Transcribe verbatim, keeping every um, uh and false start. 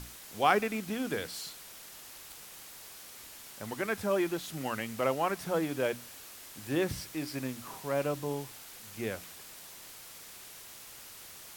Why did he do this? And we're going to tell you this morning, but I want to tell you that this is an incredible gift.